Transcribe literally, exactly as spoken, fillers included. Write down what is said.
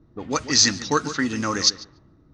But what is important for you to notice